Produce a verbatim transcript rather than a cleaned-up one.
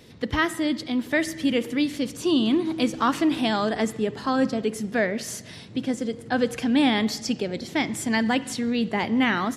The passage in First Peter three fifteen is often hailed as the apologetics verse because of its command to give a defense, and I'd like to read that now.